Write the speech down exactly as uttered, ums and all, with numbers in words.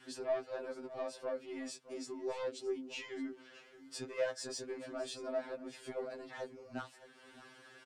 that I've had over the past five years is largely due to the access of information that I had with Phil, and it had nothing,